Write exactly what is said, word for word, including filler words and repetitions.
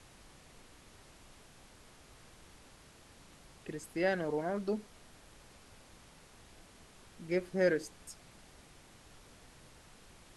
كريستيانو رونالدو، جيف هيرست.